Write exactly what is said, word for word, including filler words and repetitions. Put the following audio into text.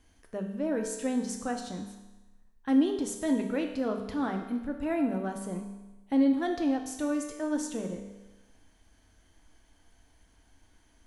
The very strangest questions. I mean to spend a great deal of time in preparing the lesson and in hunting up stories to illustrate it.